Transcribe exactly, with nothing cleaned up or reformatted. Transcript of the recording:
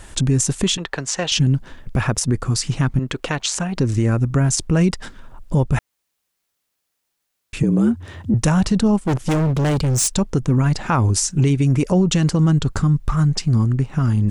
to be a sufficient concession, perhaps because he happened to catch sight of the other brass plate, or perhaps humor, darted off with the old lady and stopped at the right house, leaving the old gentleman to come panting on behind.